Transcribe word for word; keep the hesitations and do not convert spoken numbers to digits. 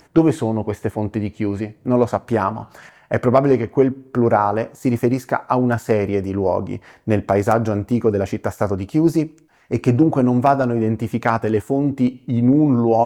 Dove sono queste fonti di chiusi? Non lo sappiamo. È probabile che quel plurale si riferisca a una serie di luoghi nel paesaggio antico della città-stato di Chiusi e che dunque non vadano identificate le fonti in un luogo